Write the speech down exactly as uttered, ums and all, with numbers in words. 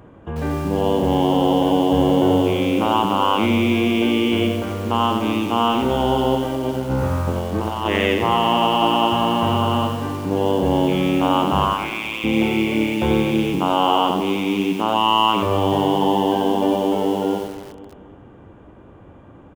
涙よ